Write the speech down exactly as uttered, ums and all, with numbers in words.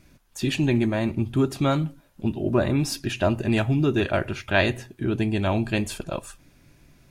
Zwischen den Gemeinden Durtmann und Oberems bestand ein jahrhundertealter Streit über den genauen Grenzverlauf.